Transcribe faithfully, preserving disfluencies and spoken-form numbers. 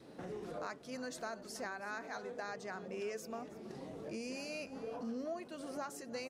Aqui no estado do Ceará, a realidade é a mesma e muitos dos acidentes